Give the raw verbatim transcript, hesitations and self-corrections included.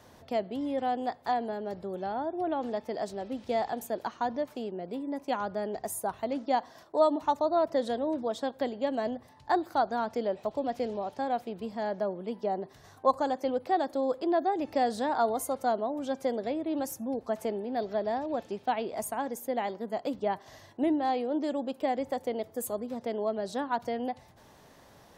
كبيرا أمام الدولار والعملة الأجنبية أمس الأحد في مدينة عدن الساحلية ومحافظات جنوب وشرق اليمن الخاضعة للحكومة المعترف بها دوليا. وقالت الوكالة إن ذلك جاء وسط موجة غير مسبوقة من الغلاء وارتفاع أسعار السلع الغذائية، مما ينذر بكارثة اقتصادية ومجاعة